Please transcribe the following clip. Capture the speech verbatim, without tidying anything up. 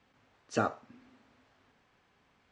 十